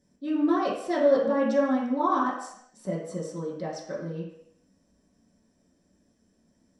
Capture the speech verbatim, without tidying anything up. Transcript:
"You might settle it by drawing lots," said Cicely desperately.